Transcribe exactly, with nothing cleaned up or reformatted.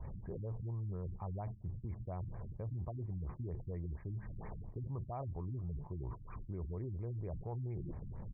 και έχουν αλλάξει φυσικά, έχουν πάντα και μορφή εξέγερσης. Έχουμε πάρα πολλούς νεκρούς. Πληροφορίες λένε ότι ακόμη